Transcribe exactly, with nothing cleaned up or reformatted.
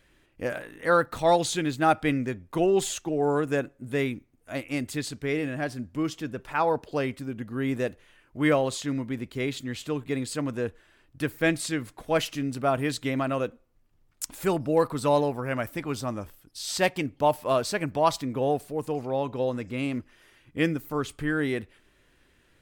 Uh, Erik Karlsson has not been the goal scorer that they anticipated and hasn't boosted the power play to the degree that we all assume would be the case. And you're still getting some of the defensive questions about his game. I know that Phil Bourque was all over him. I think it was on the second buff, uh, second Boston goal, fourth overall goal in the game in the first period.